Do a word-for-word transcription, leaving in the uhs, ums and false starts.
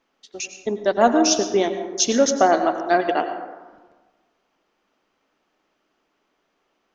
Estos enterrados servían como silos para almacenar grano.